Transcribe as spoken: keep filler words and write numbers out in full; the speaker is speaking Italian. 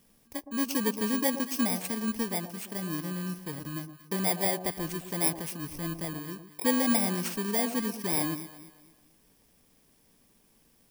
Decido così di avvicinarsi all'improvvente straniero in uniforme. Una volta posizionata sul fronte a lui, con le mani sul laser flank